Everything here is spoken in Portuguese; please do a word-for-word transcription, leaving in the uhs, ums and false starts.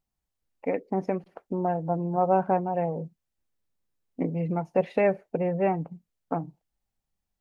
que tem sempre uma, uma barra amarela. E diz MasterChef, por exemplo. Pronto.